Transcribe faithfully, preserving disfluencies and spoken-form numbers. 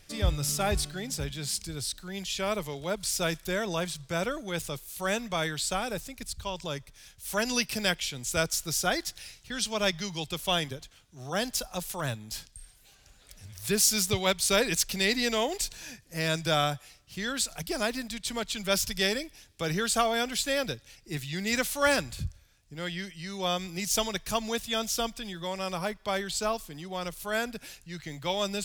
On the side screens, I just did a screenshot of a website there, Life's Better, with a friend by your side. I think it's called like Friendly Connections. That's the site. Here's what I Googled to find it. Rent a friend. And this is the website. It's Canadian owned. And uh, here's, again, I didn't do too much investigating, but here's how I understand it. If you need a friend, you know, you, you um, need someone to come with you on something, you're going on a hike by yourself and you want a friend, you can go on this